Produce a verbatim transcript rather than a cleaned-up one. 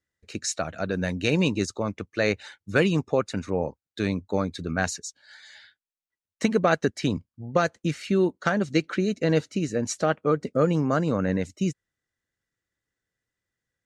kickstart other than gaming is going to play very important role doing going to the masses. Think about the team. But if you kind of, they create N F Ts and start earning money on N F Ts,